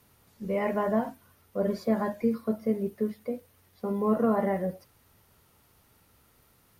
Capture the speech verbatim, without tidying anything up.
Beharbada, horrexegatik jotzen dituzte zomorro arrarotzat.